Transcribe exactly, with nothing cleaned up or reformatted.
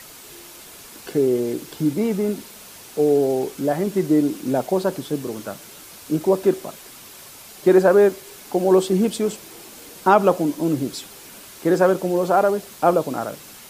que, que viven o la gente de la cosa que estoy preguntando, en cualquier parte. Quiere saber cómo los egipcios, habla con un egipcio. Quiere saber cómo los árabes, habla con árabes.